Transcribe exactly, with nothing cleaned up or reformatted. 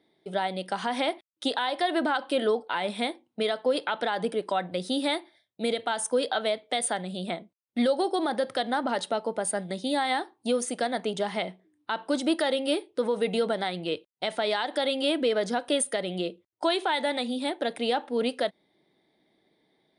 राय ने कहा है कि आयकर विभाग के लोग आए हैं, मेरा कोई आपराधिक रिकॉर्ड नहीं है, मेरे पास कोई अवैध पैसा नहीं है। लोगों को मदद करना भाजपा को पसंद नहीं आया, ये उसी का नतीजा है। आप कुछ भी करेंगे तो वो वीडियो बनाएंगे, एफ आई आर करेंगे, बेवजह केस करेंगे, कोई फायदा नहीं है, प्रक्रिया पूरी कर